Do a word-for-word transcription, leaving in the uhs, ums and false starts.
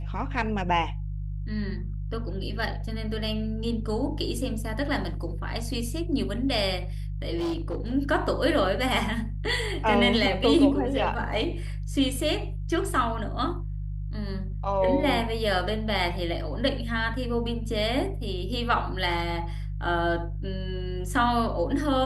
khó khăn mà bà. Ừ, tôi cũng nghĩ vậy, cho nên tôi đang nghiên cứu kỹ xem sao, tức là mình cũng phải suy xét nhiều vấn đề, tại vì cũng có tuổi rồi bà. Cho nên Ờ là cái tôi gì cũng cũng thấy sẽ vậy. phải suy xét trước sau nữa. Ừ. Ồ. Tính ra bây giờ bên bà thì lại ổn định ha, thi vô biên chế thì hy vọng là ờ, ừm, sau ổn hơn.